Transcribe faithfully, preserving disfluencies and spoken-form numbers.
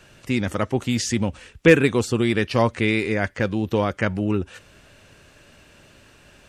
fra pochissimo per ricostruire ciò che è accaduto a Kabul.